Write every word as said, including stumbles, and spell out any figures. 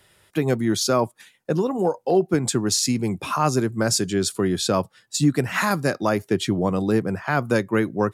of yourself and a little more open to receiving positive messages for yourself so you can have that life that you want to live and have that great work